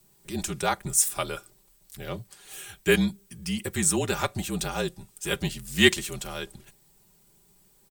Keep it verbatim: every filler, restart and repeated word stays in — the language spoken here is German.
Into Darkness falle. Ja? Denn die Episode hat mich unterhalten. Sie hat mich wirklich unterhalten.